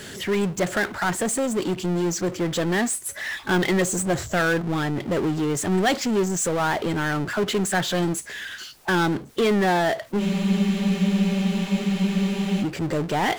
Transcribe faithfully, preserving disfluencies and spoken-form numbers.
three different processes that you can use with your gymnasts, um, and this is the third one that we use. And we like to use this a lot in our own coaching sessions. Um, in the you can go get,